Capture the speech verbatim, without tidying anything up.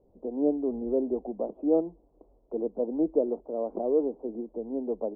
teniendo un nivel de ocupación que le permite a los trabajadores seguir teniendo para